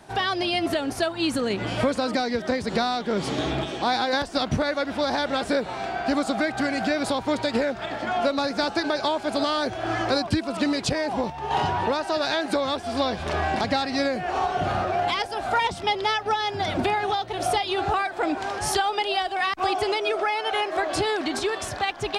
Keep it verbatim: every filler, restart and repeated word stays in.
Found the end zone so easily. First, I just got to give thanks to God because I, I asked, I prayed right before it happened. I said, give us a victory, and he gave us. So I first thank him. Then my, I think my offensive line and the defense give me a chance. But when I saw the end zone, I was just like, I got to get in. As a freshman, that run very well could have set you apart from so many other athletes, and then you ran it in for two. Did you expect to get